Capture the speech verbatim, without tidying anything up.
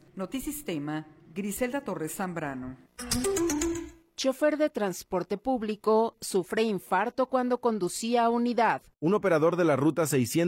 Notisistema, Griselda Torres Zambrano. Chofer de transporte público sufre infarto cuando conducía unidad. Un operador de la ruta seiscientos